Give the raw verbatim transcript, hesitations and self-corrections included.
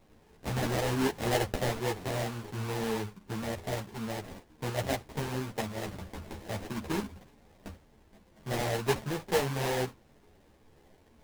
And a lot of, a lot of project ones, you know, they might have enough, they might have teams that have F T P. Now, this midterm mode